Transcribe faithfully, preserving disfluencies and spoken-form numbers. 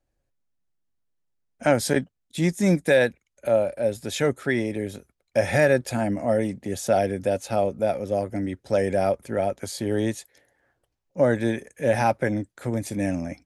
Oh, so do you think that uh, as the show creators ahead of time already decided that's how that was all going to be played out throughout the series, or did it happen coincidentally?